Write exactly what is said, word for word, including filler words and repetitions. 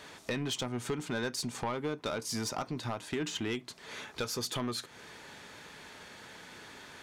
Ende Staffel fünf in der letzten Folge, als dieses Attentat fehlschlägt, dass das Thomas